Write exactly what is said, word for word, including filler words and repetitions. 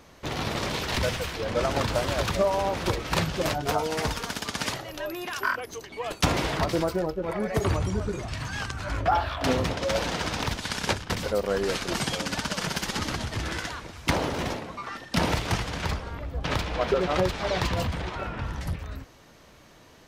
Está subiendo la montaña. No, pues. No. Mate, mate, mate, mate, mate, mate, mate. Ah, no, no puedo. Pero reía. ¿Cuántos son?